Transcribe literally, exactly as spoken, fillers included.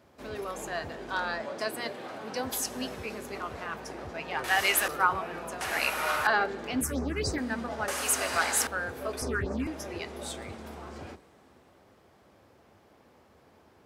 Really well said. Uh, it doesn't, we don't squeak because we don't have to, but yeah, that is a problem in its own right. Um, and so what is your number one piece of advice for folks who are new to the industry?